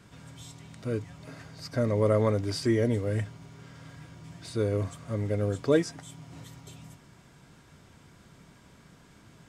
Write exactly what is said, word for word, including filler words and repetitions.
but it's kind of what I wanted to see anyway, so I'm going to replace it.